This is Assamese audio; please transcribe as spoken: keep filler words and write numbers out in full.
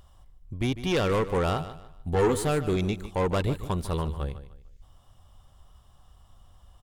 বি টি আৰৰ পৰা বড়োচাৰ দৈনিক সৰ্বাধিক সঞ্চালন হয়।